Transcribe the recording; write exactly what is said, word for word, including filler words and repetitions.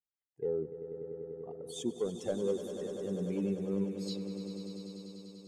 They're uh, super attentive in the meeting rooms.